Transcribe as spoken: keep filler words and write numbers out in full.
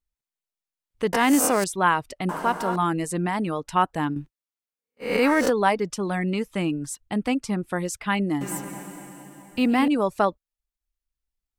The dinosaurs laughed and clapped along as Emmanuel taught them. They were delighted to learn new things and thanked him for his kindness. Emmanuel felt